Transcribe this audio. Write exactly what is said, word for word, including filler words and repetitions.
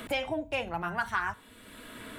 เจ๊คงเก่งละมั้งล่ะคะ